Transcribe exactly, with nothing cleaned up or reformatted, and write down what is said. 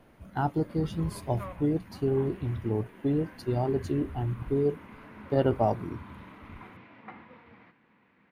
Applications of queer theory include queer theology and queer pedagogy.